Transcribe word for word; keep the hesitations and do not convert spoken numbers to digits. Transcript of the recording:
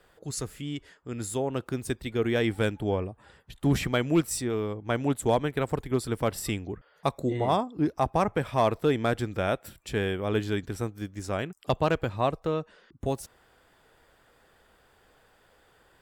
cu să fii în zonă când se trigăruia eventul ăla. Și tu și mai mulți, mai mulți oameni, că era foarte greu să le faci singur. Acum mm. apar pe hartă, imagine that, ce alegere interesantă de design, apare pe hartă, poți